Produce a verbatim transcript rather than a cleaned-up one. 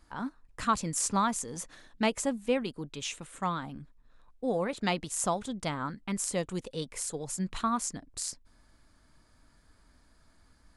cut in slices, makes a very good dish for frying. Or it may be salted down and served with egg sauce and parsnips.